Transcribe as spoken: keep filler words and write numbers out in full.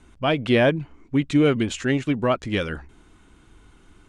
By gad, we two have been strangely brought together.